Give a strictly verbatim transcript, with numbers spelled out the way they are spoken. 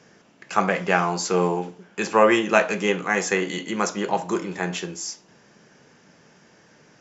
come back down. So it's probably like again, like I say, it, it must be of good intentions.